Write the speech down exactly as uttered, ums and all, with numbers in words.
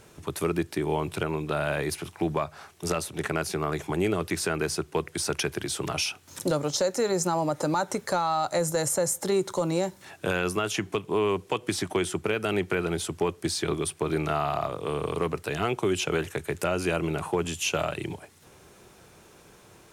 potvrditi u ovom trenu da je ispred kluba zastupnika nacionalnih manjina od tih sedamdeset potpisa četiri su naša. Dobro, četiri, znamo matematika, S D S S tri, tko nije? E, znači, pot, potpisi koji su predani, predani su potpisi od gospodina Roberta Jankovića, Veljka Kajtazija, Armina Hodžića i moj.